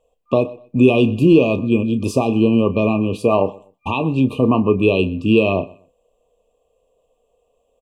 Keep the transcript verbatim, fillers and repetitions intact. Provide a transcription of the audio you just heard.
But the idea, you know, you decide you're going to go bet on yourself. How did you come up with the idea